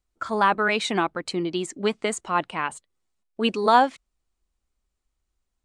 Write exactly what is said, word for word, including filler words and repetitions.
collaboration opportunities with this podcast. We'd love